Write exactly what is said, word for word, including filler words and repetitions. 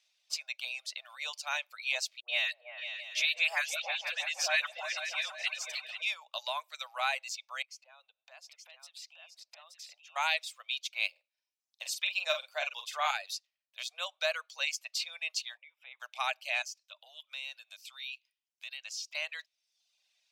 the games in real time for E S P N. J J has the ultimate insider point of view, and he's taking you along for the ride as he breaks down the best defensive schemes, dunks, and drives from each game. And speaking of incredible drives, there's no better place to tune into your new favorite podcast, The Old Man and the Three, than in a standard